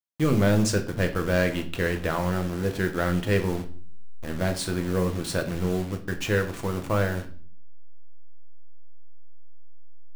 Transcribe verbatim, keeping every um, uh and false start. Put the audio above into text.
The young man set the paper bag he carried down on the littered round table, and advanced to the girl who sat in an old wicker chair before the fire.